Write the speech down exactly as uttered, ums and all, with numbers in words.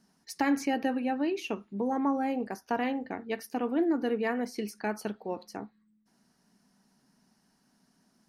Станція, де я вийшов, була маленька, старенька, як старовинна дерев'яна сільська церковця.